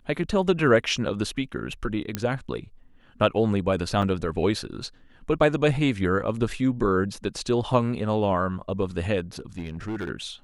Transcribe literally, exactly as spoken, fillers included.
I could tell the direction of the speakers pretty exactly, not only by the sound of their voices, but by the behavior of the few birds that still hung in alarm above the heads of the intruders.